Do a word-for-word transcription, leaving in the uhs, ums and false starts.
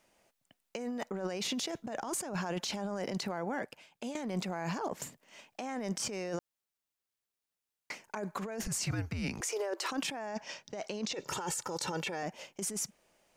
in relationship, but also how to channel it into our work and into our health and into our growth as human beings. You know, Tantra, the ancient classical Tantra, is this